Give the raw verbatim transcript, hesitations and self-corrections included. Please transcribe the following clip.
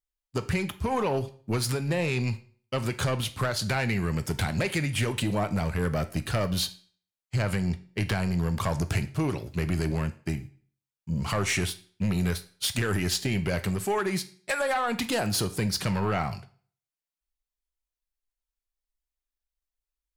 The Pink Poodle was the name of the Cubs press dining room at the time. Make any joke you want now here about the Cubs having a dining room called the Pink Poodle. Maybe they weren't the harshest, meanest, scariest team back in the forties, and they aren't again, so things come around.